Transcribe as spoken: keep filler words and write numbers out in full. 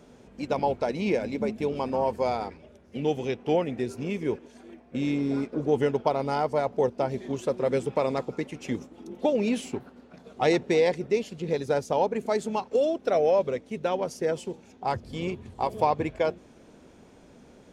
e da Maltaria. Ali vai ter uma nova, um novo retorno em desnível e o governo do Paraná vai aportar recursos através do Paraná Competitivo. Com isso, a E P R deixa de realizar essa obra e faz uma outra obra que dá o acesso aqui à fábrica